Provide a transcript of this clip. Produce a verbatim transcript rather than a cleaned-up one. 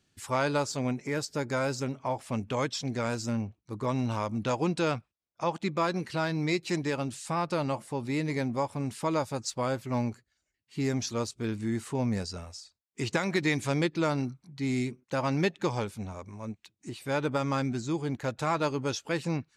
Freilassungen erster Geiseln, auch von deutschen Geiseln, begonnen haben. Darunter auch die beiden kleinen Mädchen, deren Vater noch vor wenigen Wochen voller Verzweiflung hier im Schloss Bellevue vor mir saß. Ich danke den Vermittlern, die daran mitgeholfen haben, und ich werde bei meinem Besuch in Katar darüber sprechen,